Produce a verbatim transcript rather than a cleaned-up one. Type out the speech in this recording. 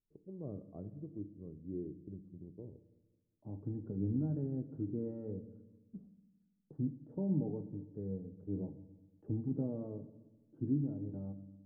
조금만 안 휘젓고 있으면 위에 기름 둥둥 떠. 아, 그러니까 옛날에 그게 구, 처음 먹었을 때 그게 막 전부 다 기름이 아니라